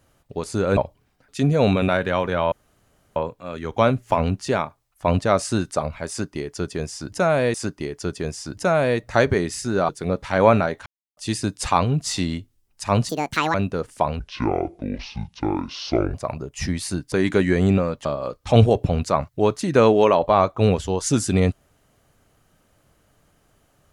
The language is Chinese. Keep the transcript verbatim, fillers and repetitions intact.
我是恩。今天我们来聊聊呃有关房价，房价是涨还是跌这件事。在是跌这件事，在台北市啊，整个台湾来看，其实长期长期的台湾的房价都是在上涨的趋势。这一个原因呢，呃，通货膨胀。我记得我老爸跟我说，四十年